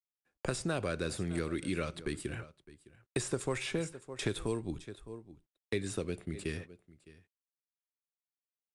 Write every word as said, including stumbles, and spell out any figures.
پس نباید از اون یارو ایراد بگیرم. استفوردشیر چطور بود؟ الیزابت میگه